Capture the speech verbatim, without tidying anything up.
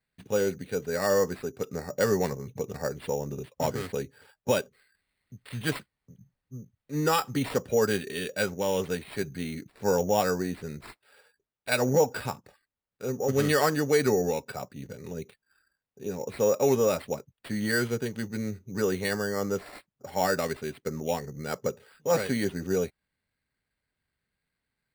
players because they are obviously putting their, every one of them is putting their heart and soul into this, obviously, mm-hmm. but to just not be supported as well as they should be for a lot of reasons at a World Cup, mm-hmm. when you're on your way to a World Cup, even like, you know, so over the last, what, two years, I think we've been really hammering on this hard. Obviously, it's been longer than that, but the last right. two years we've really